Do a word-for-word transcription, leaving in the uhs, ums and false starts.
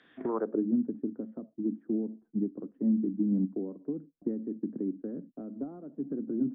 reprezintă circa șaptezeci și opt la sută din importuri pe aceste trei țări, dar acestea reprezintă